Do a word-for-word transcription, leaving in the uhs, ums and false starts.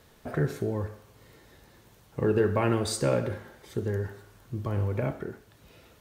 for, or their bino stud for their bino adapter.